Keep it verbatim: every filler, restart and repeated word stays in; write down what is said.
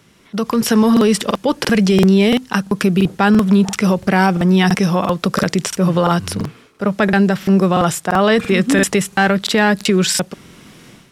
Dokonca mohlo ísť o potvrdenie ako keby panovníckeho práva nejakého autokratického vládcu. Propaganda fungovala stále, tie cez tie stáročia, či už sa